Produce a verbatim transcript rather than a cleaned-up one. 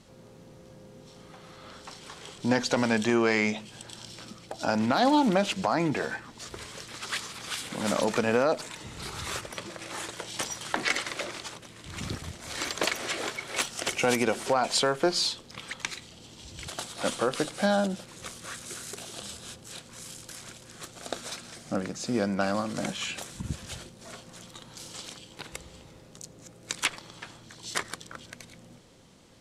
Next, I'm going to do a, a nylon mesh binder. I'm going to open it up. Try to get a flat surface. A perfect pad. Now you can see a nylon mesh.